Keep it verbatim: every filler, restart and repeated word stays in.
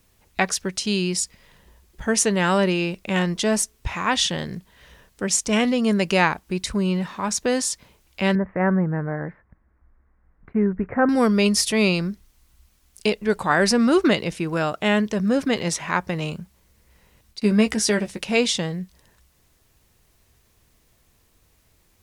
expertise, personality, and just passion for standing in the gap between hospice and the family members. To become more mainstream, it requires a movement, if you will, and the movement is happening. To make a certification,